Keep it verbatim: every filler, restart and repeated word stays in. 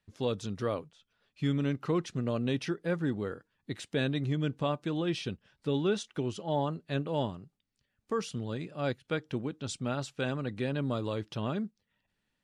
floods and droughts, human encroachment on nature everywhere, expanding human population. The list goes on and on. Personally, I expect to witness mass famine again in my lifetime,